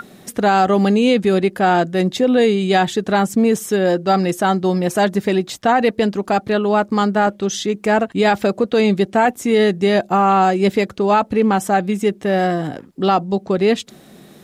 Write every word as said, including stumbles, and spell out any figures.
Ministra României, Viorica Dăncilă, i-a și transmis doamnei Sandu un mesaj de felicitare pentru că a preluat mandatul și chiar i-a făcut o invitație de a efectua prima sa vizită la București.